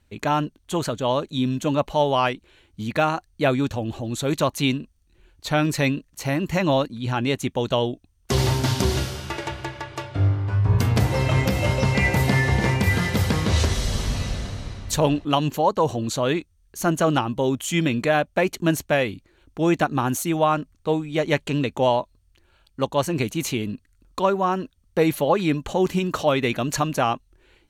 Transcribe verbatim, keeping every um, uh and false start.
期間遭受咗嚴重嘅破壞，而家又要同洪水作戰。詳情請聽我以下呢一節報道。從林火到洪水，新州南部著名嘅 Batemans Bay 貝特曼斯灣都一一經歷過。六個星期之前，該灣被火焰鋪天蓋地咁侵襲，